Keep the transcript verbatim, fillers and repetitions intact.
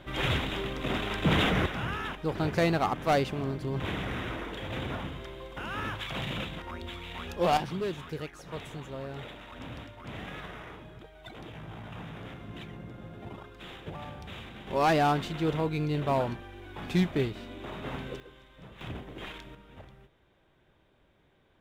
Doch dann kleinere Abweichungen und so. Oh, schon wieder die Drecksfotzensäue. Oh ja, ein Idiot hau gegen den Baum. Typisch.